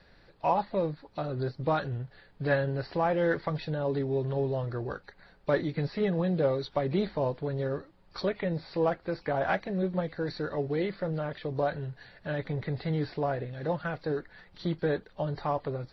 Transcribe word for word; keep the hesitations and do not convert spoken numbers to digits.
off of uh, this button, then the slider functionality will no longer work. But you can see in Windows, by default, when you click and select this guy, I can move my cursor away from the actual button and I can continue sliding. I don't have to keep it on top of the